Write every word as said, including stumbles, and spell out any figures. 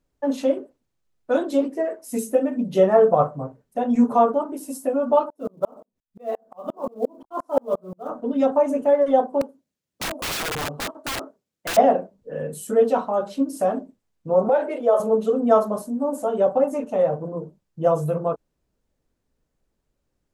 Yani şey, öncelikle sisteme bir genel bakmak. Sen yukarıdan bir sisteme baktığında ve adam onu tasarladığında bunu yapay zeka ile yapmak çok kolay. Hatta eğer e, sürece hakimsen normal bir yazılımcının yazmasındansa yapay zekaya bunu yazdırmak